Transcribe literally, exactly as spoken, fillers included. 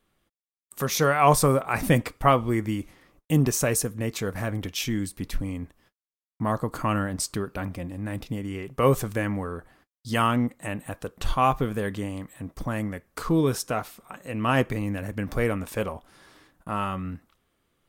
For sure. Also, I think probably the indecisive nature of having to choose between Mark O'Connor and Stuart Duncan in nineteen eighty-eight. Both of them were young and at the top of their game and playing the coolest stuff, in my opinion, that had been played on the fiddle. Um,